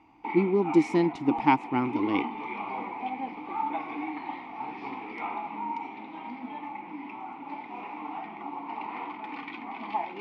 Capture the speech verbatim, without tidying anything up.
We will descend to the path round the lake.